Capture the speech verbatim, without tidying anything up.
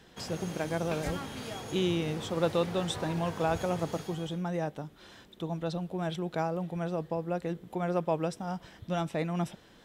De comprar Cardedeu i sobretot doncs, tenim molt clar que la repercussió és immediata. Tu compres a un comerç local, un comerç del poble, aquell comerç del poble està donant feina a una